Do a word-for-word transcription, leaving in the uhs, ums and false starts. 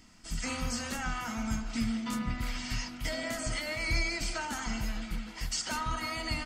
Things that I would do. There's a fire starting in